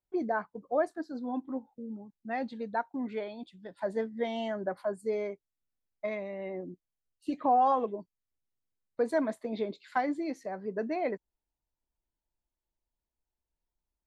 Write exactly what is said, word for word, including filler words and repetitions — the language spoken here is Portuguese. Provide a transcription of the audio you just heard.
lidar com, ou as pessoas vão para o rumo, né, de lidar com gente, fazer venda, fazer é, psicólogo. Pois é, mas tem gente que faz isso, é a vida deles.